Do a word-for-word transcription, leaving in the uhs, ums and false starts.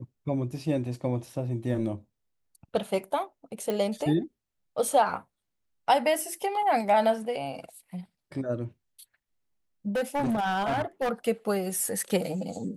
¿Cómo te sientes? ¿Cómo te estás sintiendo? Perfecta, excelente. Sí, O sea, hay veces que me dan ganas de, claro. de De- fumar porque pues es que